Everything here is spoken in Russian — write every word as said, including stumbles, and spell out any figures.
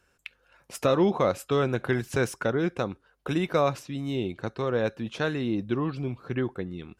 Старуха, стоя на крыльце с корытом, кликала свиней, которые отвечали ей дружным хрюканьем.